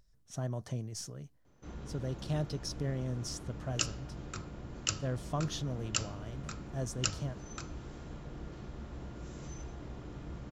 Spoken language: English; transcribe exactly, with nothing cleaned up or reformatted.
simultaneously, so they can't experience the present. They're functionally blind, as they can't